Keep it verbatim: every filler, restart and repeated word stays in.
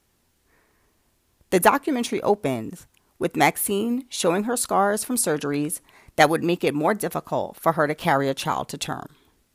The documentary opens with Maxine showing her scars from surgeries that would make it more difficult for her to carry a child to term.